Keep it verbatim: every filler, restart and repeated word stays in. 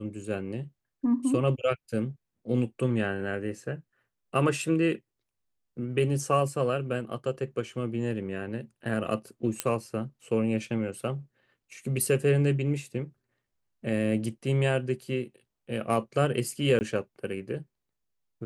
düzenli. Hı hı. Sonra bıraktım. Unuttum yani neredeyse. Ama şimdi beni salsalar ben ata tek başıma binerim yani. Eğer at uysalsa, sorun yaşamıyorsam. Çünkü bir seferinde binmiştim. Ee, gittiğim yerdeki e, atlar eski yarış atlarıydı.